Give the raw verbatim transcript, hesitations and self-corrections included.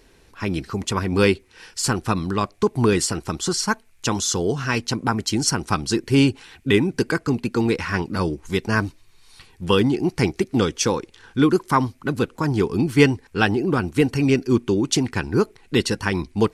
hai nghìn không trăm hai mươi, sản phẩm lọt top mười sản phẩm xuất sắc trong số hai trăm ba mươi chín sản phẩm dự thi đến từ các công ty công nghệ hàng đầu Việt Nam. Với những thành tích nổi trội, Lưu Đức Phong đã vượt qua nhiều ứng viên là những đoàn viên thanh niên ưu tú trên cả nước để trở thành một